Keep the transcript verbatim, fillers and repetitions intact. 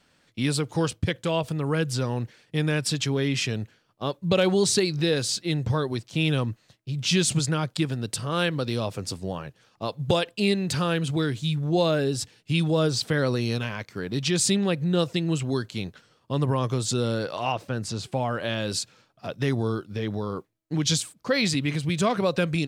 He is, of course, picked off in the red zone in that situation. Uh, but I will say this in part with Keenum. He just was not given the time by the offensive line. Uh, but in times where he was, he was fairly inaccurate. It just seemed like nothing was working on the Broncos uh, offense as far as uh, they were, they were, which is crazy because we talk about them being